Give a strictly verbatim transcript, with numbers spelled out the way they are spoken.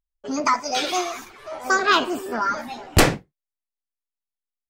可能导致人身伤害致死亡。